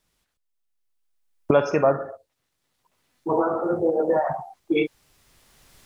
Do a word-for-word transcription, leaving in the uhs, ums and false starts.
plus के बाद